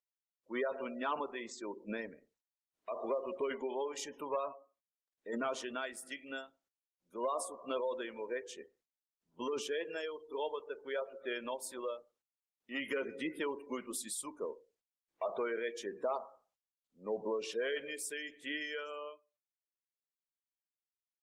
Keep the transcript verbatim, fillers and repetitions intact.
която няма да й се отнеме. А когато той говореше това, една жена издигна глас от народа и му рече: блаженна е отробата, която те е носила, и гърдите, от които си сукал. А той рече: да, но блажени са и тия,